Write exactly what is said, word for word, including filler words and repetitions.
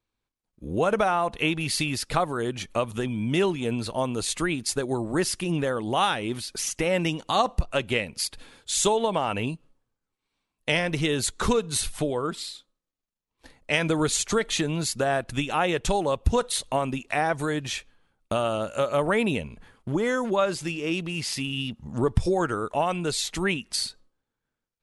What about A B C's coverage of the millions on the streets that were risking their lives standing up against Soleimani and his Quds force and the restrictions that the Ayatollah puts on the average uh, Iranian? Where was the A B C reporter on the streets